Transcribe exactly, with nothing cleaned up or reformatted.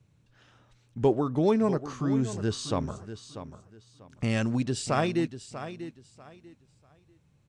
But we're going on a cruise this summer, and we decided